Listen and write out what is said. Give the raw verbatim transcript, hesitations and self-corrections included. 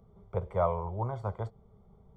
perquè algunes d'aquestes